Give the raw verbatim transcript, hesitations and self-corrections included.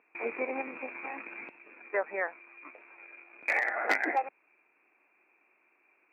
Are you getting anything, sir? Still here.